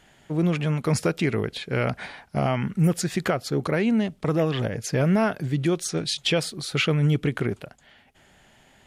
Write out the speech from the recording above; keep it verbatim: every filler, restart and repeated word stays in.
Вынужден констатировать, нацификация Украины продолжается, и она ведется сейчас совершенно неприкрыто.